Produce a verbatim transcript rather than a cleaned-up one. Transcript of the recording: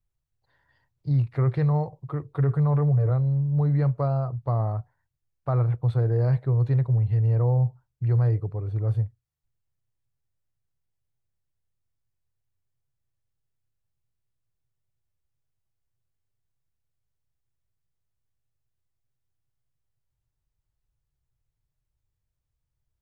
y creo que no, creo, creo que no remuneran muy bien para pa, pa pa las responsabilidades que uno tiene como ingeniero biomédico, por decirlo así.